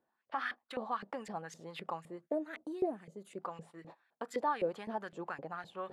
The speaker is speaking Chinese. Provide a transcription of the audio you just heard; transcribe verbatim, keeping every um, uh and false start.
他就花更长的时间去公司，但他依然还是去公司。而直到有一天，他的主管跟他说：“